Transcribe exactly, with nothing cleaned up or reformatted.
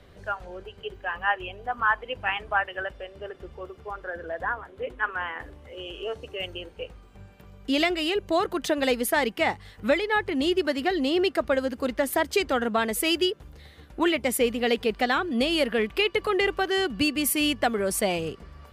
அவங்க ஒதுக்கி இருக்காங்க. அது எந்த மாதிரி பயன்பாடுகளை பெண்களுக்கு கொடுக்கும்ன்றதுலதான் வந்து நம்ம யோசிக்க வேண்டியிருக்கு. இலங்கையில் போர்க்குற்றங்களை விசாரிக்க வெளிநாட்டு நீதிபதிகள் நியமிக்கப்படுவது குறித்த சர்ச்சை தொடர்பான செய்தி உள்ளிட்ட செய்திகளை கேட்கலாம். நேயர்கள் கேட்டுக்கொண்டிருப்பது பிபிசி தமிழோசை.